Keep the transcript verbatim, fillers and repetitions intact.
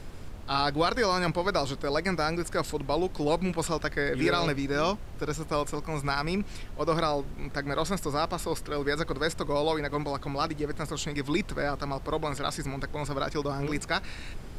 A Guardiola o ňom povedal, že to je legenda anglického futbalu. Klopp mu poslal také virálne video, ktoré sa stalo celkom známym. Odohral takmer osemsto zápasov, strelil viac ako dvesto gólov, inak on bol ako mladý devätnásťročník v Litve a tam mal problém s rasizmom, tak potom sa vrátil do Anglicka.